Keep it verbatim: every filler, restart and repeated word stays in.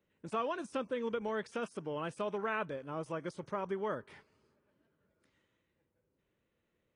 And so I wanted something a little bit more accessible, and I saw the rabbit, and I was like, this will probably work.